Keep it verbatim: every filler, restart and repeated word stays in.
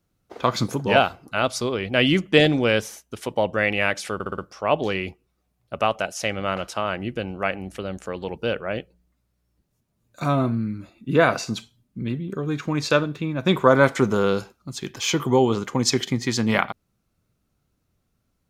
Talk some football. Yeah, absolutely. Now, you've been with the Football Brainiacs for probably about that same amount of time. You've been writing for them for a little bit, right? Um, yeah, since maybe early twenty seventeen. I think right after the, let's see, the Sugar Bowl was the twenty sixteen season. Yeah.